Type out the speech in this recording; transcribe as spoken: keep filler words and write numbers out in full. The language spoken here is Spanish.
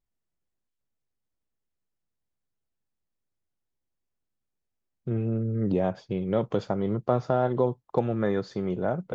Mm, ya, sí, no, pues a mí me pasa algo como medio similar,